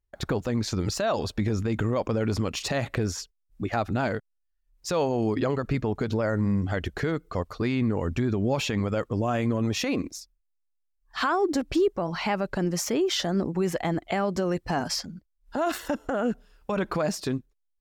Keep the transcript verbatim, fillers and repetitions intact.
practical things for themselves because they grew up without as much tech as we have now. So younger people could learn how to cook or clean or do the washing without relying on machines. How do people have a conversation with an elderly person? What a question.